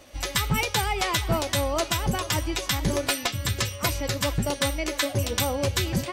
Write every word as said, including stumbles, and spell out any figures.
আমায় দয়া করো বাবা আজিজ সানুরি আশেক ভক্তগণের তুমি হও